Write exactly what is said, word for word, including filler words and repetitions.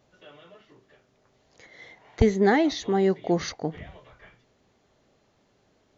ты знаешь мою кошку